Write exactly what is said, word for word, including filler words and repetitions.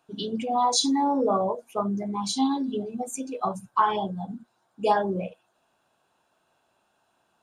in international law from the National University of Ireland, Galway.